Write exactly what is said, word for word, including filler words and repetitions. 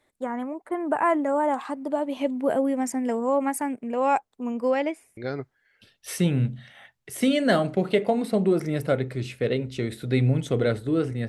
يعني ممكن بقى اللي هو لو حد بقى بيحبه قوي، مثلا لو هو مثلا اللي هو من جواه لسه. Engano? Sim. Sim e não, porque como são duas linhas teóricas diferentes, eu estudei muito sobre as duas linhas